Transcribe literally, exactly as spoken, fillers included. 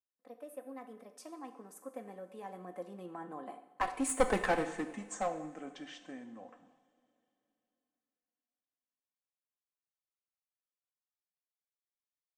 Preteze una dintre cele mai cunoscute melodii ale Mădălinei Manole, artistă pe care fetița o îndrăgește enorm.